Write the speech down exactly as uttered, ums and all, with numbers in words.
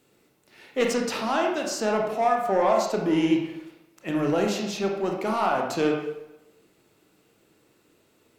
It's a time that's set apart for us to be in relationship with God, to,